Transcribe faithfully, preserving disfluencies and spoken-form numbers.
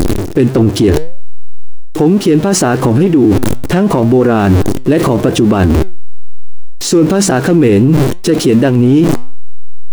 เป็นตรงเกียรติผมเขียนภาษาของให้ดูทั้งของโบราณและของปัจจุบันส่วนภาษาเขมรจะเขียนดังนี้